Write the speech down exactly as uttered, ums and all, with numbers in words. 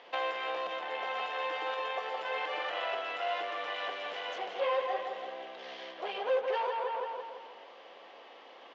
Together we will go.